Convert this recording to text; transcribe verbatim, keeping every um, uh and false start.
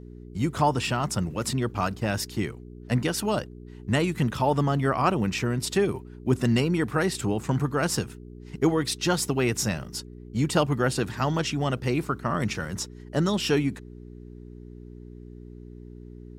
You call the shots on what's in your podcast queue. And guess what? Now you can call them on your auto insurance too with the Name Your Price tool from Progressive. It works just the way it sounds. You tell Progressive how much you want to pay for car insurance, and they'll show you.